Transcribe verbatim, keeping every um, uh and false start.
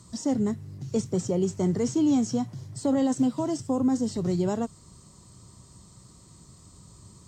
Serna, especialista en resiliencia, sobre las mejores formas de sobrellevar la